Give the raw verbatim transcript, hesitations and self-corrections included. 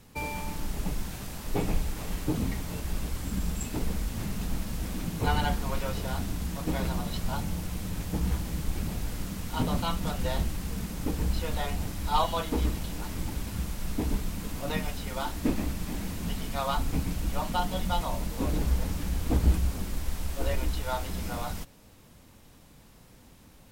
長らくのご乗車お疲れ様でした。あとさんぷんで終点青森に着きます。お出口は右側よんばん乗り場の到着です。お出口は右側。